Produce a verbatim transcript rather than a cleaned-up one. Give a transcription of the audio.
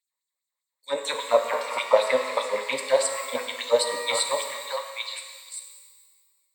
Cuenta con la participación de columnistas invitados del mismo.